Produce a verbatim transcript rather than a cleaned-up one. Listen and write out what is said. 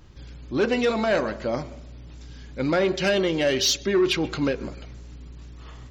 living in America and maintaining a spiritual commitment.